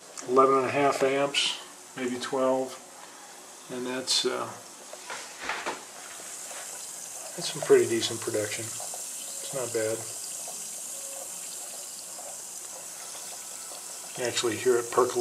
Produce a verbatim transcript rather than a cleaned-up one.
eleven and a half amps, maybe twelve, and that's uh, that's some pretty decent production. It's not bad. You can actually hear it percolate.